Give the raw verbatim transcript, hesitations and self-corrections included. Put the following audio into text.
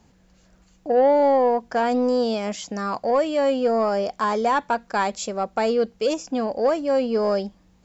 О, конечно, ой-ой-ой, а-ля Покачева поют песню ой-ой-ой.